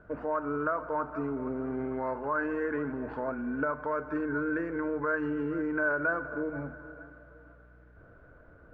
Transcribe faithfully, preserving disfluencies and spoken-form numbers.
مخلقة وغير مخلقة لنبين لكم